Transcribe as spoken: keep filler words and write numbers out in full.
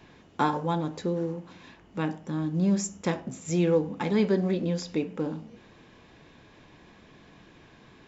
uh one or two but uh news tab zero I don't even read newspaper